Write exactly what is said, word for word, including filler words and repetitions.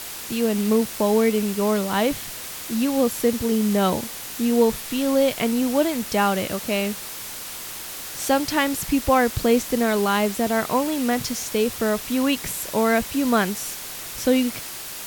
you and move forward in your life, you will simply know. You will feel it and you wouldn't doubt it, okay? Sometimes people are placed in our lives that are only meant to stay for a few weeks or a few months. So you